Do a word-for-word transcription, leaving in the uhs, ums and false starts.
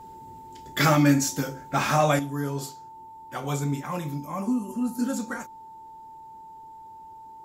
the comments, the, the highlight reels. That wasn't me. I don't even, I don't, who, who, who does a graphic?